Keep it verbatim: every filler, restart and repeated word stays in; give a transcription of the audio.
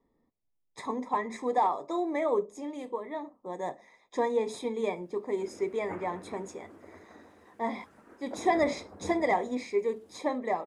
成团出道都没有经历过任何的专业训练，就可以随便的这样圈钱，哎，就圈的圈得了一时，就圈不了